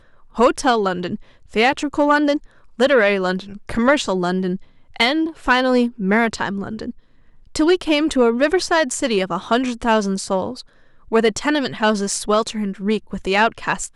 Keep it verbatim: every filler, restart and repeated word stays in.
Hotel London, Theatrical London, Literary London, Commercial London, and, finally, Maritime London, till we came to a riverside city of a hundred thousand souls, where the tenement houses swelter and reek with the outcasts